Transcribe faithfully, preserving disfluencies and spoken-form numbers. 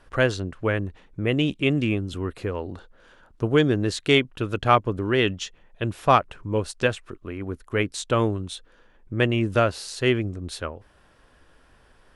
present when many Indians were killed. The women escaped to the top of the ridge and fought most desperately with great stones, many thus saving themselves.